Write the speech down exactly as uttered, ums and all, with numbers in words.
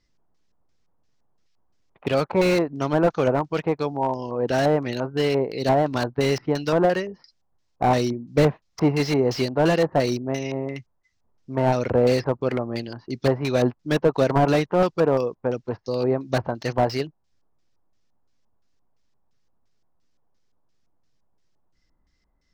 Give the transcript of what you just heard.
Creo que no me lo cobraron porque como era de menos de, era de más de cien dólares, ahí, ve, sí, sí, sí, de cien dólares ahí me, me ahorré eso por lo menos. Y pues igual me tocó armarla y todo, pero, pero pues todo bien, bastante fácil.